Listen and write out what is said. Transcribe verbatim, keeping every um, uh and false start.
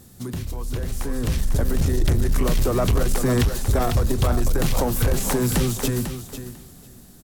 Every day in the club, dollar pressing. Got all the bodies, them confessing. Zeus G.